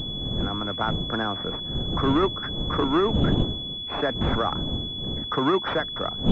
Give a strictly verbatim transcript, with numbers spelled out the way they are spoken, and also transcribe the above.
and I'm about to pronounce this, Karuk, Karuk Setra. Karuk Sektra.